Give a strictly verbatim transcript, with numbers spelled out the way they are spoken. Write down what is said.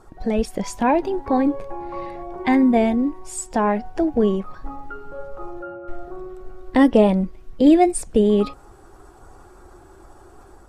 Place the starting point and then start the weave. Again, even speed.